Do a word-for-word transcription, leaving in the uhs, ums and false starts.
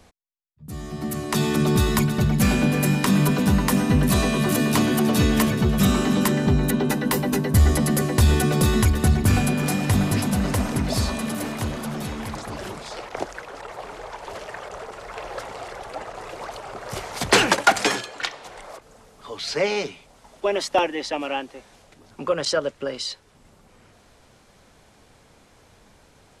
José. Buenas tardes, Amarante. I'm gonna sell the place.